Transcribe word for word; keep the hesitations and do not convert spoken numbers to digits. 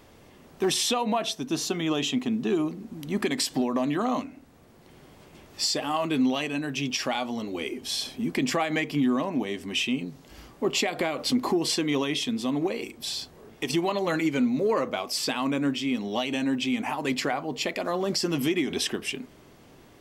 There's so much that this simulation can do, you can explore it on your own. Sound and light energy travel in waves. You can try making your own wave machine, or check out some cool simulations on waves. If you want to learn even more about sound energy and light energy and how they travel, check out our links in the video description.